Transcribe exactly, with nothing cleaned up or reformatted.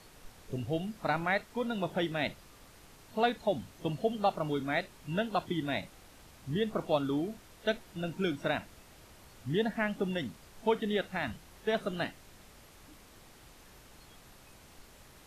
ទំហំfiveម៉ែត្រគុណនឹងtwentyម៉ែត្រផ្លូវធំទំហំsixteenម៉ែត្រនិងtwelveម៉ែត្រមានប្រព័ន្ធលូទឹកនិងភ្លើងស្រាប់មានហាងទំនិញភោជនីយដ្ឋានផ្ទះសំណាក់